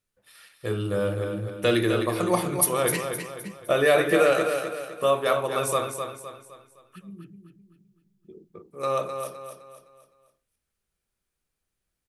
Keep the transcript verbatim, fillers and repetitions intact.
ال- التلج ده البحر الواحد من سوهاج. قال يعني كده. طب يا عم الله يسامحك. آه.